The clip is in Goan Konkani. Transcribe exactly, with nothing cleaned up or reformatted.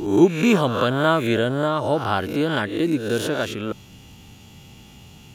उप्पी हंपन्ना वीरन्ना हो भारतीय नाट्य दिग्दर्शक आशिल्लो.